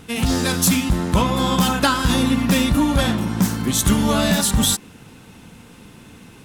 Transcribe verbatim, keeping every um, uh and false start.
Hvor var dejligt det kunne være, hvis du og jeg skulle